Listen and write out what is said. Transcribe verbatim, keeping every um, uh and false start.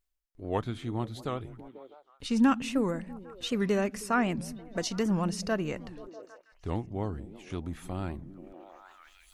What does she want to study? She's not sure. She really likes science, but she doesn't want to study it. Don't worry, she'll be fine.